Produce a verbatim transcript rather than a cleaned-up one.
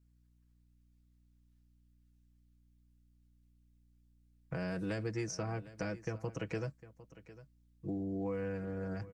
اللعبة دي صراحة كنت قاعد فيها فترة كده، و